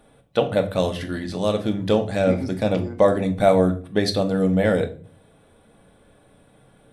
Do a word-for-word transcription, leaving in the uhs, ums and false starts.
don't have college degrees, a lot of whom don't have the kind of bargaining power based on their own merit.